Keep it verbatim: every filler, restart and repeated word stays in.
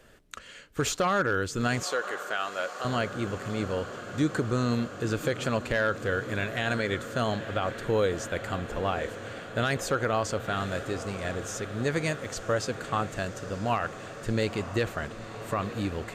For starters, the Ninth Circuit found that, unlike Evel Knievel, Duke Kaboom is a fictional character in an animated film about toys that come to life. The Ninth Circuit also found that Disney added significant expressive content to the mark to make it different from Evel Knievel.